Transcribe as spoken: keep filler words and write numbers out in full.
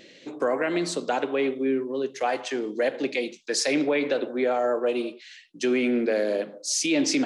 programming. So that way we really try to replicate the same way that we are already doing the C N C